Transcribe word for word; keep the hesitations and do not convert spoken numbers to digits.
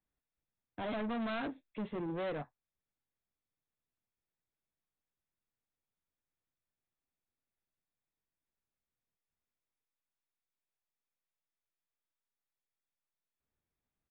Hay algo más que se libera.